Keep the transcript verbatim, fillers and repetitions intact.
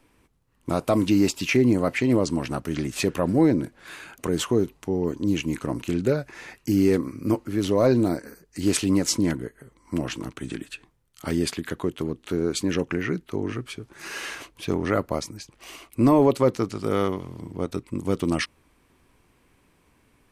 А там, где есть течение, вообще невозможно определить. Все промоины происходят по нижней кромке льда, и ну, визуально, если нет снега, можно определить. А если какой-то вот снежок лежит, то уже все, все уже опасность. Но вот в, этот, в, этот, в эту нашу